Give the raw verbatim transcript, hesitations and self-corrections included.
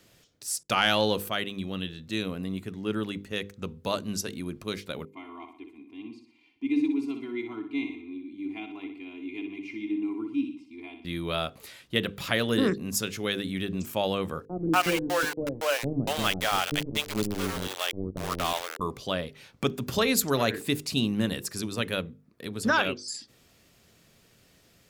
style of fighting you wanted to do, and then you could literally pick the buttons that you would push that would fire off different things, because it was a very hard game. You, you had like uh, you had to make sure you didn't overheat. You had to uh, you had to pilot it in such a way that you didn't fall over. How many quarters to play? Oh my god, I think it was literally like four dollars per play. But the plays were like fifteen minutes because it was like a it was like nice.